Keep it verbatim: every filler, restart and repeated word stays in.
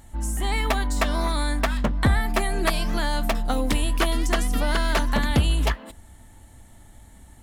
Say what you want, I can make love, or we can just fuck.